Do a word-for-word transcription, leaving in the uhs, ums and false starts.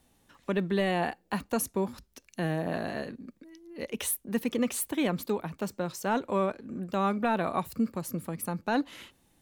Og det ble etterspurt, eh, det fikk en ekstremt stor etterspørsel, og Dagbladet og Aftenposten for eksempel,